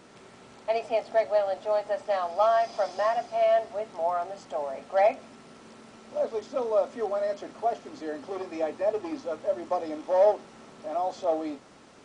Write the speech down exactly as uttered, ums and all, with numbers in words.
N B C N's Greg Whalen joins us now live from Mattapan with more on the story. Greg? Leslie, still a few unanswered questions here, including the identities of everybody involved, and also we